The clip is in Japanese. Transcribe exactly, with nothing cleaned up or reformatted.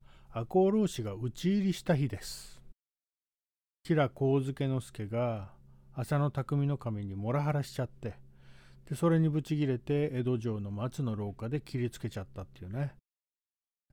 赤穂浪士が討ち入りした日です。吉良上野之助が浅野匠の守にモラハラしちゃって、でそれにブチギレて江戸城の松の廊下で切りつけちゃったっていうね。